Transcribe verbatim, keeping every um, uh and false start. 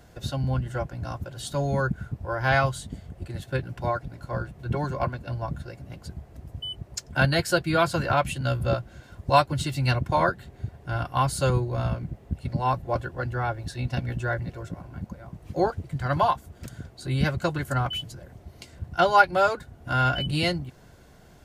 If someone you're dropping off at a store or a house, you can just put it in park and the car, the doors will automatically unlock so they can exit. Uh, next up, you also have the option of uh, lock when shifting out of park. Uh, also, um, you can lock while when driving, so anytime you're driving, the doors will automatically off. Or you can turn them off. So you have a couple different options there. Unlock mode, uh, again,